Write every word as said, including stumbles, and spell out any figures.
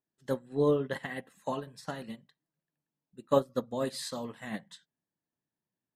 The world had fallen silent because the boy's soul had.